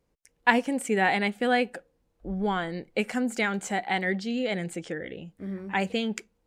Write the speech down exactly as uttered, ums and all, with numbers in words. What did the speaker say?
I can see that. And I feel like, one, it comes down to energy and insecurity. Mm-hmm. I think